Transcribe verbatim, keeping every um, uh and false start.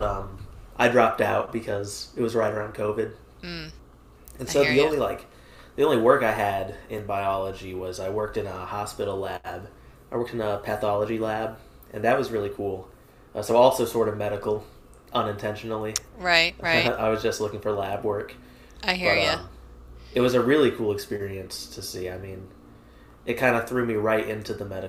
Um, I dropped out because it was right around COVID. Mm. And so the you. only like the only work I had in biology was I worked in a hospital lab. I worked in a pathology lab, and that was really cool. Uh, so also sort of medical, unintentionally. Right, right. I was just looking for lab work. I hear you. Um, it was a really cool experience to see. I mean, it kind of threw me right into the medical